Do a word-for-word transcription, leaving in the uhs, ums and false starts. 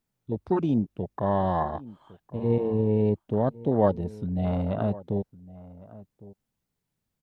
とプリンとか、えーと、あとはですね、えっと、